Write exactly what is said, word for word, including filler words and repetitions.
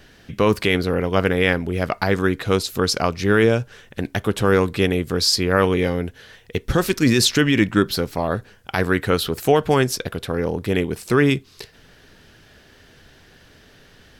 Both games are at eleven a.m. We have Ivory Coast versus Algeria and Equatorial Guinea versus Sierra Leone. A perfectly distributed group so far. Ivory Coast with four points, Equatorial Guinea with three.